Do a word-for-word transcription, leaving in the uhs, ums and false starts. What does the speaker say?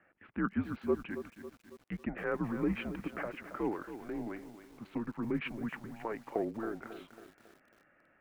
If there is a subject, it can have a relation to the patch of color, namely, the sort of relation which we might call awareness.